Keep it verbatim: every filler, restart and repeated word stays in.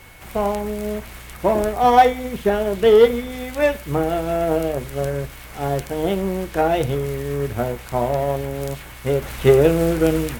song, for I shall be with mother. I think I heard her call. Its children